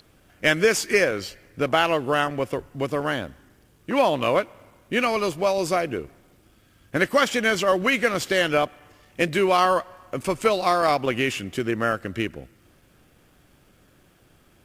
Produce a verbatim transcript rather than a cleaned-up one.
And this is the battleground with, with Iran. You all know it. You know it as well as I do. And the question is, are we going to stand up and do our, fulfill our obligation to the American people?